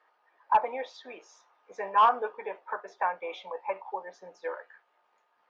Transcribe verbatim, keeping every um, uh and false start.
Avenir Suisse is a non-lucrative purpose foundation with headquarters in Zurich.